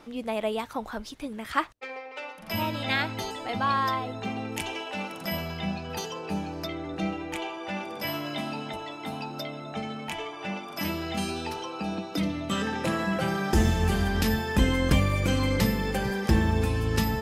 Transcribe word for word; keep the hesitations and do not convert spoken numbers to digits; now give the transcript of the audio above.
อยู่ในระยะของความคิดถึงนะคะแค่นี้นะบ๊ายบาย